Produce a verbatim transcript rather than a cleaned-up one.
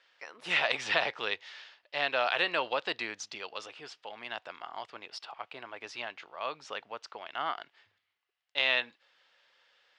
Yeah, exactly. And, uh, I didn't know what the dude's deal was, like, he was foaming at the mouth when he was talking, I'm like, "Is he on drugs? Like, what's going on?" And